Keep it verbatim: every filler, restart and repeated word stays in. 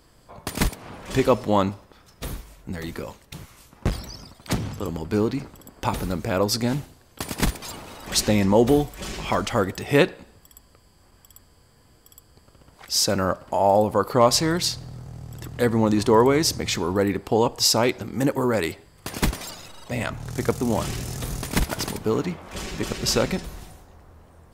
Pick up one, and there you go. A little mobility, popping them paddles again. We're staying mobile, hard target to hit. Center all of our crosshairs through every one of these doorways. Make sure we're ready to pull up the sight the minute we're ready. Bam, pick up the one. Nice mobility, pick up the second.